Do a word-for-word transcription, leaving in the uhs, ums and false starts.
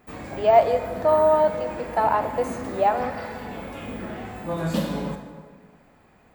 Dia itu tipikal artis yang